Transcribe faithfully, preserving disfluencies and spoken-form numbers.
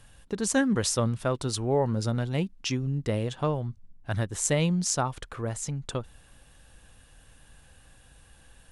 The December sun felt as warm as on a late June day at home, and had the same soft caressing touch.